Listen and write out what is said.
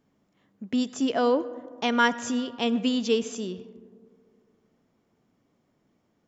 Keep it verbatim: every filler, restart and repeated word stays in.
B T O M R T and V J C